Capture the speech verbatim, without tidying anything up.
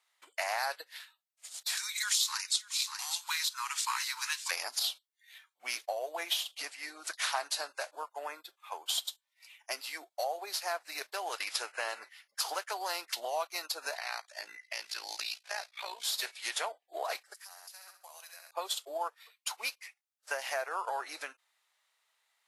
add to your sites. We always notify you in advance. We always give you the content that we're going to post. And you always have the ability to then click a link, log into the app, and, and delete that post if you don't like the content quality of that post, or tweak the header, or even